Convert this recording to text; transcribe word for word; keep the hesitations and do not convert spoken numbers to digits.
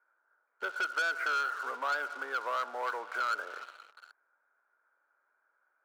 This adventure reminds me of our mortal journey.